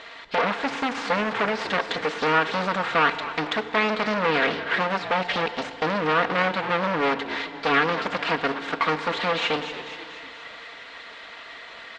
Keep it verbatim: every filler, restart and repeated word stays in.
The officers soon put a stop to this lively little fight and took Brandon and Mary, who was weeping as any right-minded woman would, down into the cabin for consultation.